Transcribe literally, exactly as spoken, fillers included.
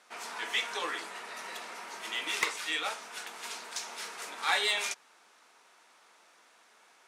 the victory in Iniesta Stila. I am